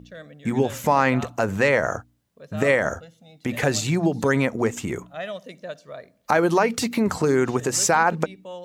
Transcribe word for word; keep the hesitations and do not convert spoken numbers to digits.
You will find a there, there, because you will bring it with you. I don't think that's right. I would like to conclude with a sad but